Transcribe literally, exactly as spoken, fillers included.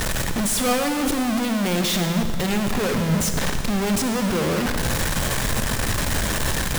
And swelling with indignation and importance, he went to the door.